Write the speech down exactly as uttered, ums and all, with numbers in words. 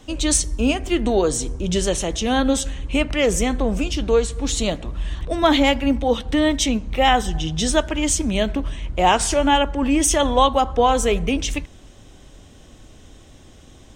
Entre doze e dezessete anos representam vinte e dois por cento. Uma regra importante em caso de desaparecimento é acionar a polícia logo após a identificação.